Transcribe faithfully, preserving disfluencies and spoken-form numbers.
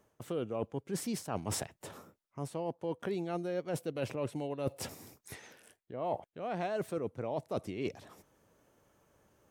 föredrag på precis samma sätt. Han sa på klingande Västerbergslagsmålet: ja, jag är här för att prata till er.